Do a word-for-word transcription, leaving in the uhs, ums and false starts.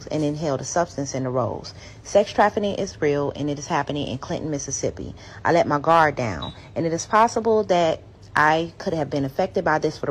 and inhaled a substance in the rolls. Sex trafficking is real, and it is happening in Clinton, Mississippi. I let my guard down, and it is possible that I could have been affected by this for the